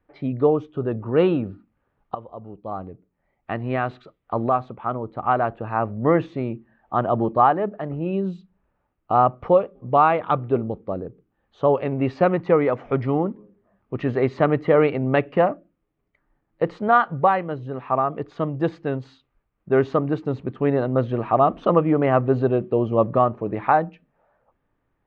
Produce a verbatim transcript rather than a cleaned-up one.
he goes to the grave of Abu Talib and he asks Allah subhanahu wa ta'ala to have mercy on Abu Talib, and he's uh, put by Abdul Muttalib. So in the cemetery of Hujun, which is a cemetery in Mecca, it's not by Masjid al-Haram, it's some distance. There's some distance between it and Masjid al-Haram. Some of you may have visited, those who have gone for the Hajj.